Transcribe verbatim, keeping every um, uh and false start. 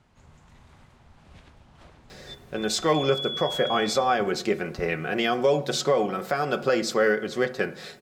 And the scroll of the prophet Isaiah was given to him, and he unrolled the scroll and found the place where it was written,